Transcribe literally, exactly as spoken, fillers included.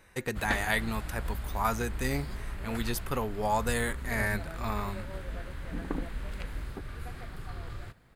like a diagonal type of closet thing, and we just put a wall there, and um